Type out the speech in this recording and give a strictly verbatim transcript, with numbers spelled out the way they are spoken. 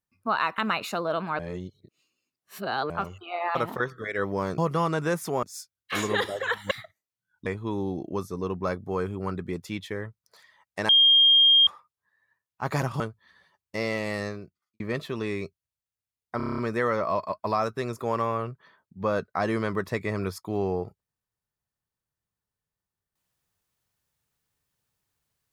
Well, I, I might show a little more. Uh, so, yeah. yeah. The first grader one. Hold on to this one. A little black boy who was a little black boy who wanted to be a teacher. And I, I got a hold. And eventually, I mean, there were a, a lot of things going on, but I do remember taking him to school.